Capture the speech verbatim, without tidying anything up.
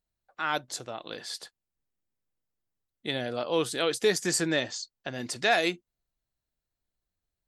add to that list. You know, like, oh, oh, it's this, this, and this. And then today,